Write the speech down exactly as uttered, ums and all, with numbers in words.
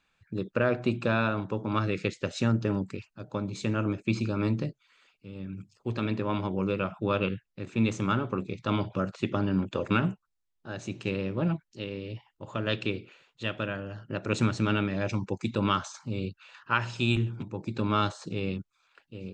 de práctica, un poco más de gestación, tengo que acondicionarme físicamente. Eh, Justamente vamos a volver a jugar el, el fin de semana porque estamos participando en un torneo. Así que bueno, eh, ojalá que ya para la, la próxima semana me agarre un poquito más eh, ágil, un poquito más... eh, eh,